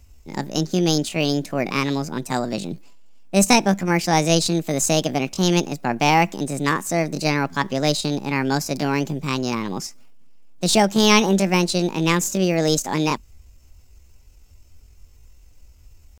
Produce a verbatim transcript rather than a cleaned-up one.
of inhumane treating toward animals on television. This type of commercialization for the sake of entertainment is barbaric and does not serve the general population and our most adoring companion animals. The show Canine Intervention, announced to be released on Netflix.